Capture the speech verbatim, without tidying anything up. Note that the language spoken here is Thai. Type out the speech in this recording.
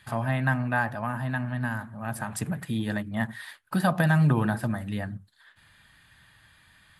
เขาให้นั่งได้แต่ว่าให้นั่งไม่นานแต่ว่าสามสิบนาทีอะไรเงี้ยก็ชอบไปนั่งดูนะสมัยเรียน